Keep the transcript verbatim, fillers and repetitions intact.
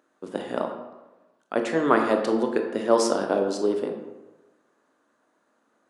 of the hill. I turned my head to look at the hillside I was leaving.